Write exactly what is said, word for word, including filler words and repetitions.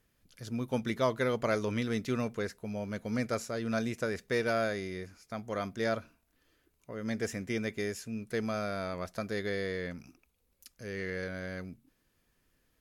es muy complicado, creo, para el dos mil veintiuno, pues como me comentas, hay una lista de espera y están por ampliar. Obviamente se entiende que es un tema bastante eh, eh,